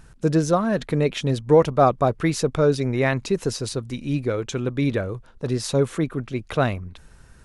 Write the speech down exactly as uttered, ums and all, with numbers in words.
The desired connection is brought about by presupposing the antithesis of the ego to libido that is so frequently claimed.